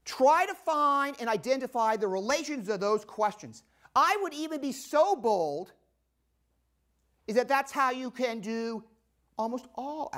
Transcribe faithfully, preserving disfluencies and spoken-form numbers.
Try to find and identify the relations of those questions. I would even be so bold is that that's how you can do almost all